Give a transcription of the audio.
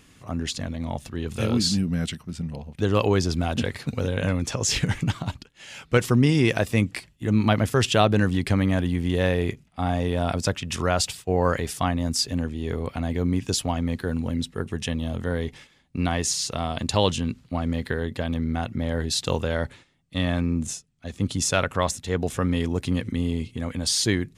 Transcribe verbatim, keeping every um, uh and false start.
understanding all three of those. I always knew magic was involved. There always is magic, whether anyone tells you or not. But for me, I think you know, my, my first job interview coming out of U V A, I, uh, I was actually dressed for a finance interview, and I go meet this winemaker in Williamsburg, Virginia, a very nice, uh, intelligent winemaker, a guy named Matt Mayer who's still there. And I think he sat across the table from me looking at me, you know, in a suit.